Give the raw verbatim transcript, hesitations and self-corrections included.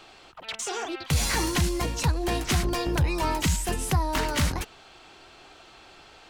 한 번 나 정말 정말 몰랐었어.